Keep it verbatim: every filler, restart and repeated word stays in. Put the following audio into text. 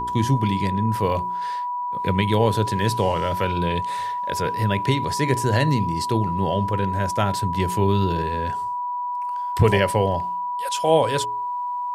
skulle i Superligaen inden for, om ikke i år, så til næste år i hvert fald. Øh, altså, Henrik P., hvor sikkert tid han egentlig i stolen nu oven på den her start, som de har fået øh, på det her forår? Jeg tror, jeg